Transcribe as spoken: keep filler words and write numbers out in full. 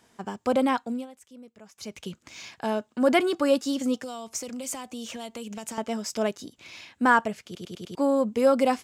podaná uměleckými prostředky. Moderní pojetí vzniklo v sedmdesátých letech dvacátého století. Má prvky biografie,